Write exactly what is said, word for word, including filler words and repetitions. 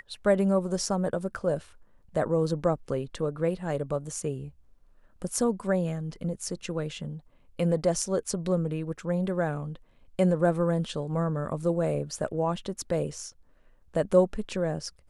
spreading over the summit of a cliff that rose abruptly to a great height above the sea, but so grand in its situation, in the desolate sublimity which reigned around, in the reverential murmur of the waves that washed its base, that though picturesque,